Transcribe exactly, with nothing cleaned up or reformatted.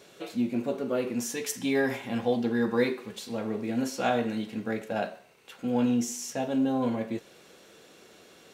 You can put the bike in sixth gear and hold the rear brake, which the lever will be on this side, and then you can brake that twenty-seven mil, or might be